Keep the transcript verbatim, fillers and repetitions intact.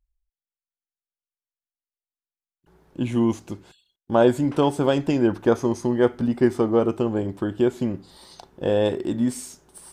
Justo. Mas então você vai entender porque a Samsung aplica isso agora também. Porque assim, é, eles